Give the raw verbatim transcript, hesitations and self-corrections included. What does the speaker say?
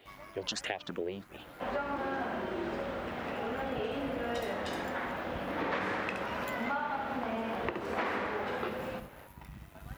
You'll just have to believe me.